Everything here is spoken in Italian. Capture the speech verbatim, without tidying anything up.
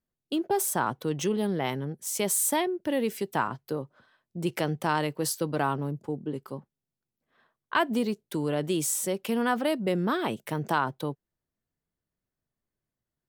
In passato Julian Lennon si è sempre rifiutato di cantare questo brano in pubblico. Addirittura disse che non avrebbe mai cantato